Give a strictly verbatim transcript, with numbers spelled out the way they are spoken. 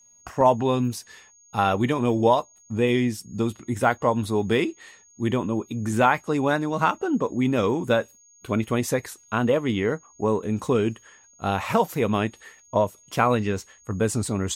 problems. Uh, we don't know what these, those exact problems will be. We don't know exactly when it will happen, but we know that twenty twenty-six and every year will include a healthy amount of challenges for business owners